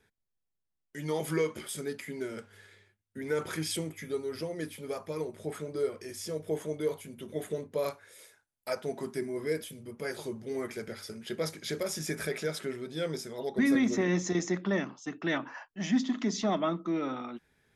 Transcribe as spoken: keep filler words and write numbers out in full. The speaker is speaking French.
Une enveloppe, ce n'est qu'une une impression que tu donnes aux gens, mais tu ne vas pas en profondeur. Et si en profondeur, tu ne te confrontes pas à ton côté mauvais, tu ne peux pas être bon avec la personne. Je sais pas ce que- je sais pas si c'est très clair ce que je veux dire, mais c'est vraiment comme Oui, ça que oui, je le vis. c'est c'est- c'est clair, c'est clair. Juste une question avant que euh,